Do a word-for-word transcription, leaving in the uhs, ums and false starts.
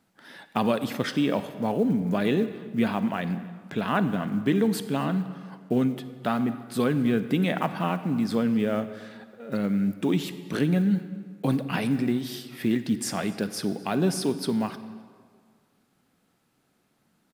Aber ich verstehe auch warum, weil wir haben einen Plan, wir haben einen Bildungsplan und damit sollen wir Dinge abhaken, die sollen wir ähm, durchbringen und eigentlich fehlt die Zeit dazu, alles so zu machen,